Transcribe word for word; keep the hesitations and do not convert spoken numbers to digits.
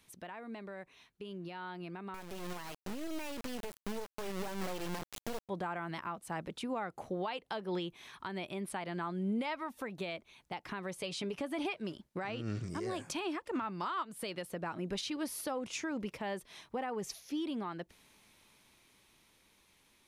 But I remember being young and my mom being like, you may be this beautiful young lady, my beautiful daughter on the outside, but you are quite ugly on the inside. And I'll never forget that conversation because it hit me, right? Mm, yeah. I'm like, dang, how can my mom say this about me? But she was so true because what I was feeding on, the